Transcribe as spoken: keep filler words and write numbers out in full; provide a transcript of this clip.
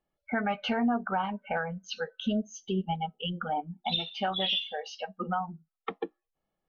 Her maternal grandparents were King Stephen of England and Matilda the First of Boulogne.